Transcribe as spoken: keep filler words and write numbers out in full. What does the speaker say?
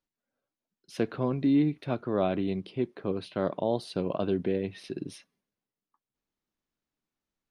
Sekondi, Takoradi and Cape Coast are also other bases.